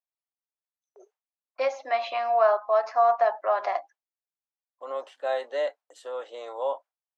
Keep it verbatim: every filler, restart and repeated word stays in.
This machine will bottle the product. この機械で商品を